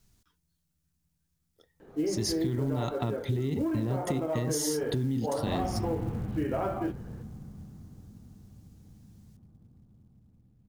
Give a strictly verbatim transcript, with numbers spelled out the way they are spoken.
C'est ce que l'on a appelé l'A T S deux mille treize.